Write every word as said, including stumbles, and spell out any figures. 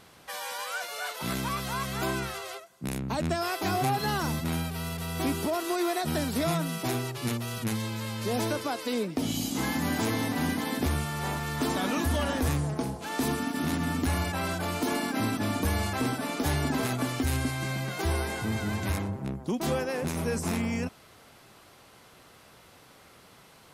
Ahí te va, cabrona. Y pon muy buena atención. Y esto es para ti. Salud por él. Tú puedes decir